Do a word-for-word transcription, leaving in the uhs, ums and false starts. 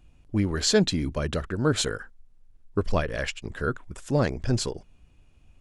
"We were sent to you by Doctor Mercer," replied Ashton-Kirk with flying pencil.